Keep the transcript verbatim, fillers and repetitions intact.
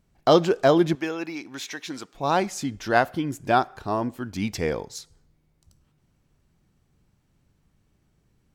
Elig- eligibility restrictions apply. See DraftKings dot com for details.